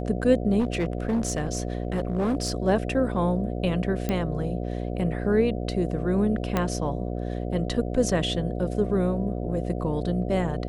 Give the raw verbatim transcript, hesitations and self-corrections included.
The good-natured princess at once left her home and her family and hurried to the ruined castle and took possession of the room with the golden bed.